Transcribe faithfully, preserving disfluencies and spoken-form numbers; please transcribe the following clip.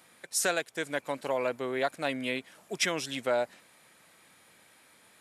selektywne kontrole były jak najmniej uciążliwe